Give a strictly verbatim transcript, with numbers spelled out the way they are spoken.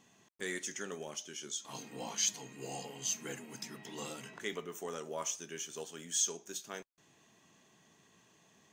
Hey, it's your turn to wash dishes. I'll wash the walls red with your blood. Okay, but before that, wash the dishes. Also, use soap this time.